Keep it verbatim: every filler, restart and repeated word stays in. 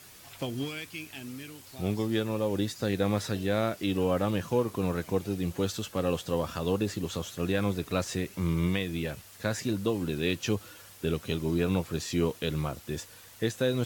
Un gobierno laborista irá más allá y lo hará mejor con los recortes de impuestos para los trabajadores y los australianos de clase media, casi el doble, de hecho, de lo que el gobierno ofreció el martes. Esta es nuestra